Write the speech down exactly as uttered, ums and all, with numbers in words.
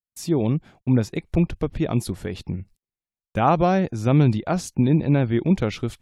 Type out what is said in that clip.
um das Eckpunktepapier anzufechten. Dabei sammeln die Asten in N R W Unterschriften